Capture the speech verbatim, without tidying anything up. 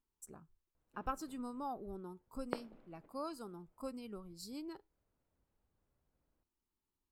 là. À partir du moment où on en connaît la cause, on en connaît l'origine,